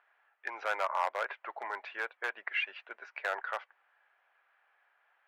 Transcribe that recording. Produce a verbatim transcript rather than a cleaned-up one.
In seiner Arbeit dokumentiert er die Geschichte des Kernkraftwerks